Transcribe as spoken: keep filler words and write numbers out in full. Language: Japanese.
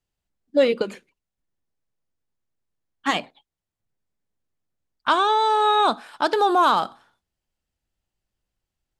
どういうこと？はい。ああ、あ、でもまあ、